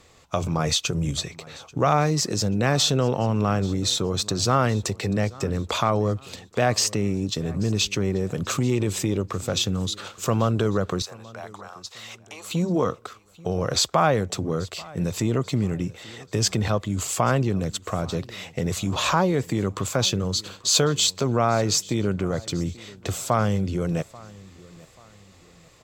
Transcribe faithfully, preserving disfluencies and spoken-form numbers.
of Maestro Music. Rise is a national online resource designed to connect and empower backstage and administrative and creative theater professionals from underrepresented backgrounds. If you work or aspire to work in the theater community, this can help you find your next project. And if you hire theater professionals, search the Rise Theater Directory to find your next.